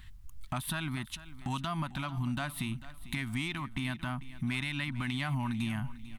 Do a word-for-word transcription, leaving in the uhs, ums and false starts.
ਅਸਲ ਵਿੱਚ ਉਹਦਾ ਮਤਲਬ ਹੁੰਦਾ ਸੀ ਕਿ ਵੀਹ ਰੋਟੀਆਂ ਤਾਂ ਮੇਰੇ ਲਈ ਬਣੀਆਂ ਹੋਣਗੀਆਂ